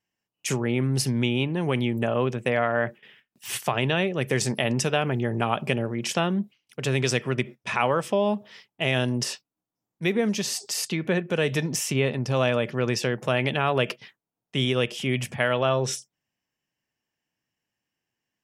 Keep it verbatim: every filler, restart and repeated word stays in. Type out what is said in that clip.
dreams mean when you know that they are finite, like there's an end to them and you're not going to reach them, which I think is like really powerful. And maybe I'm just stupid, but I didn't see it until I like really started playing it now. Like the like huge parallels